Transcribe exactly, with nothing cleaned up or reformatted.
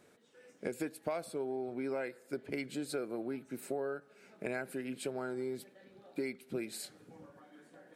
If it's possible, we like the pages of a week before and after each one of these dates, please.